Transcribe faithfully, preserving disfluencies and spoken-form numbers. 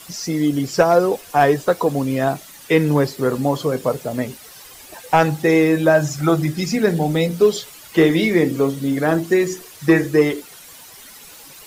civilizado a esta comunidad en nuestro hermoso departamento. Ante las, los difíciles momentos que viven los migrantes desde